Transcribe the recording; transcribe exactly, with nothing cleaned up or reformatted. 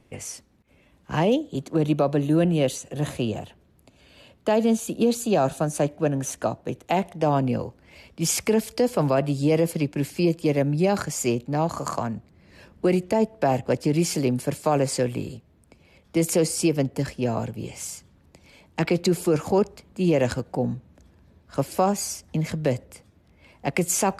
is. Hy het oor die Babyloniërs regeer. Tydens die eerste jaar van sy koningskap het ek, Daniël, die skrifte van wat die Here vir die profeet Jeremia gesê het nagegaan, oor die tydperk wat Jerusalem vervalle sou lê. Dit sou sewentig jaar wees. Ek het toe voor God, die Here, gekom, gevas en gebid. Ek het sak